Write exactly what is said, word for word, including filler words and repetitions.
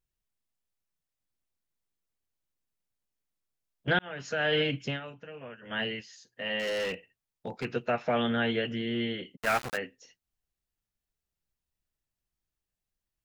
Não, isso aí tinha outra loja, mas é, o que tu tá falando aí é de, de outlet.